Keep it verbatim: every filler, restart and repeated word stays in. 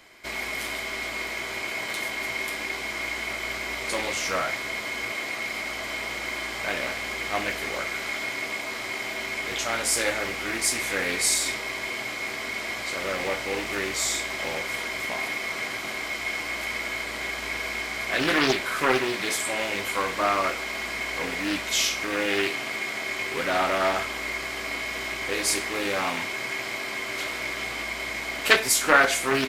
It's almost dry. Anyway, I'll make it work. They're trying to say I have a greasy face, so I'm gonna wipe all the grease off the phone. I literally cradled this phone for about a week straight without, uh, basically, um, kept it scratch free,